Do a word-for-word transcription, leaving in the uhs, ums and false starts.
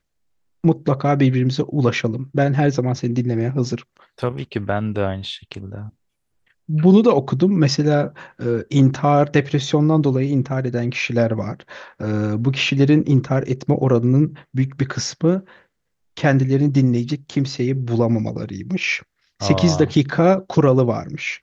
Mutlaka birbirimize ulaşalım. Ben her zaman seni dinlemeye hazırım. Tabii ki ben de aynı şekilde. Bunu da okudum. Mesela e, intihar, depresyondan dolayı intihar eden kişiler var. E, bu kişilerin intihar etme oranının büyük bir kısmı kendilerini dinleyecek kimseyi bulamamalarıymış. Sekiz Aa, dakika kuralı varmış.